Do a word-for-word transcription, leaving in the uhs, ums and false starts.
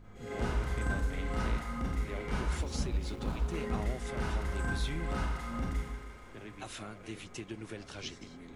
Et on peut forcer les autorités à enfin prendre des mesures afin d'éviter de nouvelles tragédies.